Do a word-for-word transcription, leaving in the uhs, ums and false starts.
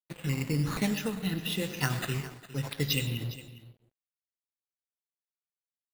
located in central Hampshire County, West Virginia.